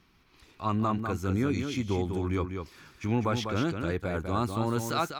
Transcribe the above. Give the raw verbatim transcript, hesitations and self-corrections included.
anlam kazanıyor, içi dolduruluyor. Cumhurbaşkanı Tayyip Erdoğan sonrası AK